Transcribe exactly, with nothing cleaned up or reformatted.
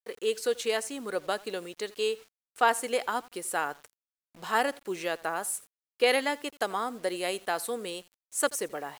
ایک سو چھیاسی مربع کلومیٹر کے فاصل آب کے ساتھ بھارت پوژا طاس کیرالہ کے تمام دریائی طاسوں میں سب سے بڑا ہے۔